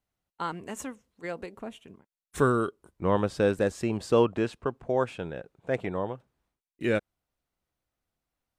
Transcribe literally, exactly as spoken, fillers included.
Um, that's a real big question mark. For Norma says that seems so disproportionate. Thank you, Norma. Yeah.